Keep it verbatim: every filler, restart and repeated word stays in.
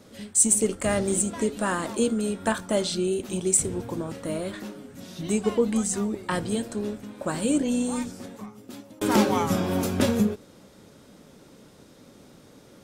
Si c'est le cas, n'hésitez pas à aimer, partager et laisser vos commentaires. Des gros bisous, à bientôt. Kwaheri!